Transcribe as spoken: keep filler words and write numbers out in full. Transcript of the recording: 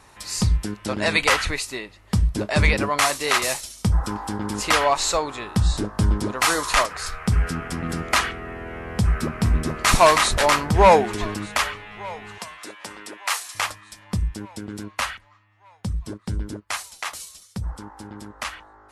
Don't ever get it twisted. Don't ever get the wrong idea, yeah? T O R soldiers. We're the real tugs. Tugs on road.